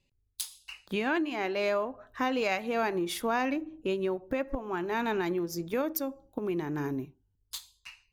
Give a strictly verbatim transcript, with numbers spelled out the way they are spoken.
Jioni ya leo hali ya hewa ni shwari yenye upepo mwanana na nyuzi joto kumi na nane.